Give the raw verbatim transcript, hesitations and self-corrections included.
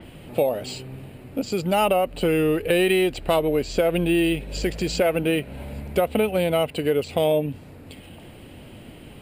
for us. This is not up to eighty, it's probably seventy, sixty, seventy. Definitely enough to get us home.